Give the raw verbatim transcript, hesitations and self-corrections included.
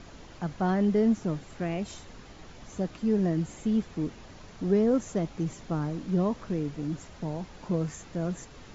Abundance of fresh, succulent seafood will satisfy your cravings for coastal